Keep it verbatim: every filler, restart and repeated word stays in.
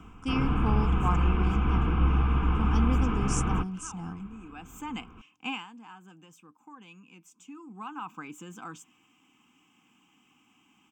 Clear, cold water ran everywhere from under the loose falling snow. In the U S Senate. And as of this recording, its two runoff races are